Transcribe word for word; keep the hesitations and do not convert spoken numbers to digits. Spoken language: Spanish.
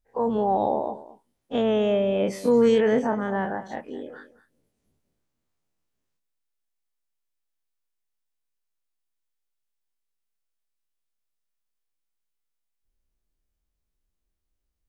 como eh, subir de esa manera a Shakira.